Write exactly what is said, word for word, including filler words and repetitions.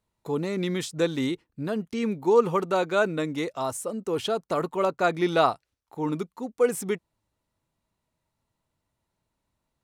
ಕೊನೇ ನಿಮಿಷ್ದಲ್ಲಿ ನನ್ ಟೀಮ್ ಗೋಲ್ ಹೊಡ್ದಾಗ ನಂಗೆ ಆ ಸಂತೋಷ ತಡ್ಕೊಳಕ್ಕಾಗ್ಲಿಲ್ಲ, ಕುಣ್ದ್ ಕುಪ್ಪಳ್ಸ್‌ಬಿಟ್ಟೆ.